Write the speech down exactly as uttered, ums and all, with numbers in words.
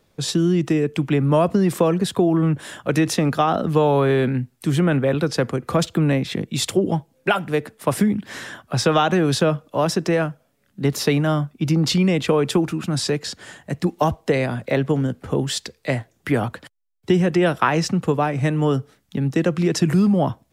side i det, at du blev mobbet i folkeskolen, og det til en grad, hvor øh, du simpelthen valgte at tage på et kostgymnasie i Struer, langt væk fra Fyn. Og så var det jo så også der, lidt senere, i dine teenageår i to tusind og seks, at du opdager albumet Post af Bjørk. Det her, det er rejsen på vej hen mod, jamen det, der bliver til Lydmor.